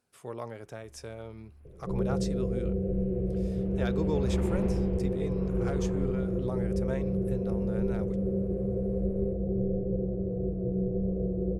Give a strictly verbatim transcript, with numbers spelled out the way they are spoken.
voor langere tijd um, accommodatie wil huren. Ja, Google is your friend. Typ in huis huren, langere termijn en dan uh, nou,